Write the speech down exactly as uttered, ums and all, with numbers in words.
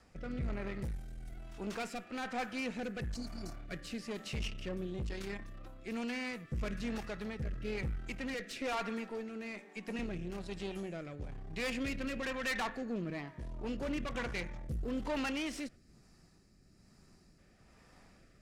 खत्म नहीं होने देंगे। उनका सपना था कि हर बच्ची को अच्छी से अच्छी शिक्षा मिलनी चाहिए। इन्होंने फर्जी मुकदमे करके इतने अच्छे आदमी को इन्होंने इतने महीनों से जेल में डाला हुआ है। देश में इतने बड़े बड़े डाकू घूम रहे हैं, उनको नहीं पकड़ते। उनको मनीष